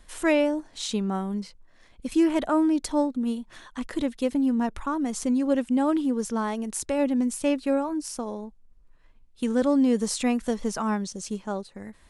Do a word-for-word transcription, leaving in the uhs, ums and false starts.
"Frale," she moaned, "if you had only told me, I could have given you my promise, and you would have known he was lying and spared him and saved your own soul." He little knew the strength of his arms as he held her.